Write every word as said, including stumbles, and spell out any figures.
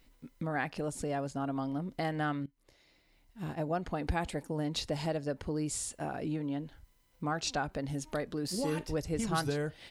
Miraculously, I was not among them. And um, uh, at one point, Patrick Lynch, the head of the police uh, union, marched up in his bright blue suit what? with his he was honcho. There.